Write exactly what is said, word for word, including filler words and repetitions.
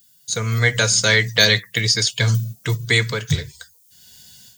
Submit a site directory system to pay per click.